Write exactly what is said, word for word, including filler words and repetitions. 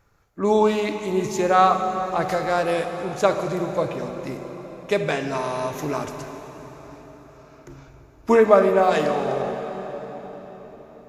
lui inizierà a cagare un sacco di lupachiotti. Che bella full art. Pure il marinaio